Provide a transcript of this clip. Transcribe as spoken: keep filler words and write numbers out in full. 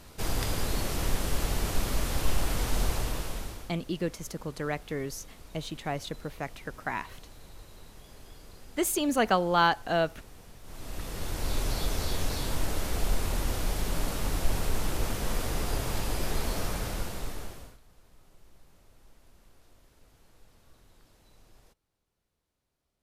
and egotistical directors as she tries to perfect her craft. This seems like a lot of